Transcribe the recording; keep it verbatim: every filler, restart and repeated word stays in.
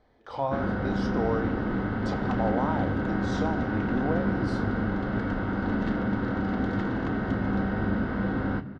caused this story to come alive in so many new ways.